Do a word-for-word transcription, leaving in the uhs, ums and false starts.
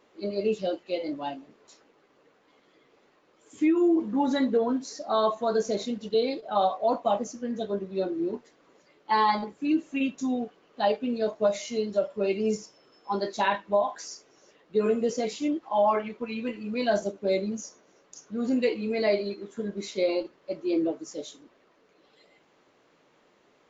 in any healthcare environment. Few do's and don'ts uh, for the session today. Uh, all participants are going to be on mute, and feel free to type in your questions or queries on the chat box during the session, or you could even email us the queries using the email I D which will be shared at the end of the session.